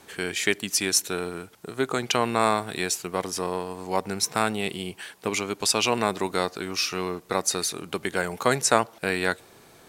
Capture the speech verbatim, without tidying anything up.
świetlic jest wykończona, jest bardzo w ładnym stanie i dobrze wyposażona. Druga już prace dobiegają końca. Jak